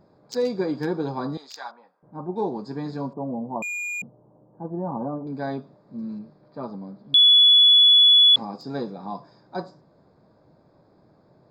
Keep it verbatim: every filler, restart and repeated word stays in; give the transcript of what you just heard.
这个 Eclipse 的环境下面，那不过我这边是用中文化，它这边好像应该嗯叫什么啊之类的哈啊。